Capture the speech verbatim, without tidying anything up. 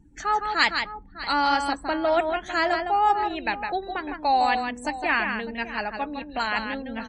ข้าวผัดเอ่อสับปะรดนะคะแล้วก็มีแบบกุ้งมังกรสักอย่างนึงนะคะแล้วก็มีปลานึ่งนะคะ